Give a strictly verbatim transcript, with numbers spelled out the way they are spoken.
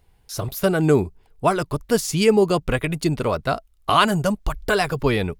సంస్థ నన్ను వాళ్ళ కొత్త సీఎంఓగా ప్రకటించిన తర్వాత ఆనందం పట్టలేకపోయాను.